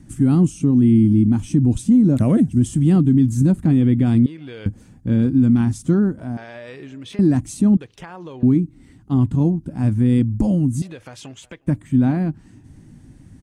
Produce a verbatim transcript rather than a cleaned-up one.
influence sur les, les marchés boursiers. Là. Ah oui? Je me souviens en deux mille dix-neuf, quand il avait gagné le, euh, le Master, euh, je me souviens l'action de Callaway, entre autres, avait bondi de façon spectaculaire.